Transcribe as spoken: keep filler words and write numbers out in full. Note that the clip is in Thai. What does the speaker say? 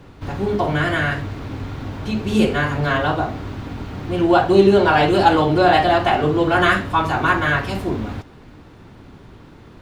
แต่พูดตรงนะนาพี่พี่เห็นนาทำงานแล้วแบบไม่รู้อะด้วยเรื่องอะไรด้วยอารมณ์ด้วยอะไรก็แล้วแต่รวมๆแล้วนะความสามารถนาแค่ฝุ่น